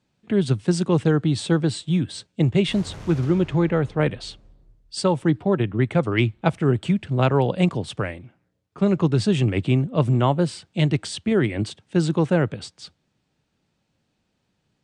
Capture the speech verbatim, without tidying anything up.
Factors of physical therapy service use in patients with rheumatoid arthritis. Self-reported recovery after acute lateral ankle sprain. Clinical decision-making of novice and experienced physical therapists.